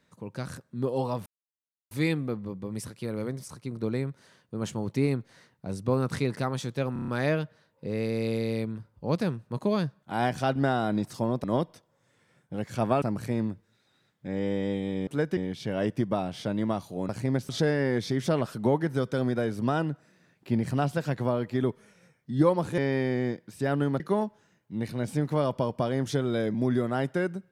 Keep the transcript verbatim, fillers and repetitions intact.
כל כך מעורבים במשחקים האלה, באמת משחקים גדולים ומשמעותיים, אז בואו נתחיל כמה שיותר מהר. רותם, מה קורה? היה אחד מהניצחונות ענות, רק חבל תמכים אתלטי שראיתי בשנים האחרונות. הכי מסר שאי אפשר לחגוג את זה יותר מדי זמן, כי נכנס לך כבר כאילו, יום אחרי סיימנו עם התיקו, נכנסים כבר הפרפרים של מול יונייטד,